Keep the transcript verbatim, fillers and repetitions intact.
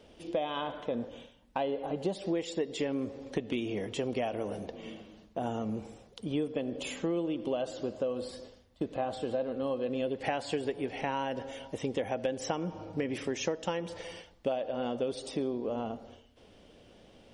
back, and I, I just wish that Jim could be here, Jim Gatterland. Um, you've been truly blessed with those two pastors. I don't know of any other pastors that you've had. I think there have been some, maybe for short times, but uh, those two uh,